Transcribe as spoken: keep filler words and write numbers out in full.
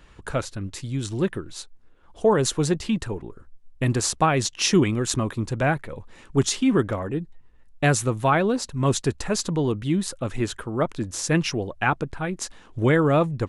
Accustomed to use liquors, Horace was a teetotaler and despised chewing or smoking tobacco, which he regarded as the vilest, most detestable abuse of his corrupted sensual appetites, whereof